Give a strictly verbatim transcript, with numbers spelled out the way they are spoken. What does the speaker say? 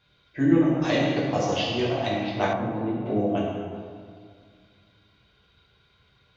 Spüren einige Passagiere ein Knacken in den Ohren.